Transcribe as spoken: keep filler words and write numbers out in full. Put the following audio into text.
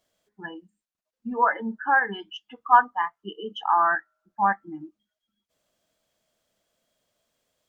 Place, you are encouraged to contact the H R department.